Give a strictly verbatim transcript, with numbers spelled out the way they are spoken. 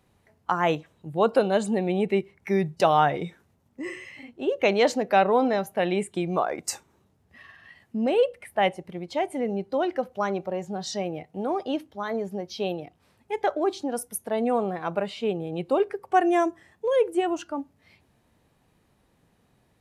Ай, вот он наш знаменитый good day. И, конечно, коронный австралийский mate. Mate, кстати, примечателен не только в плане произношения, но и в плане значения. Это очень распространенное обращение не только к парням, но и к девушкам.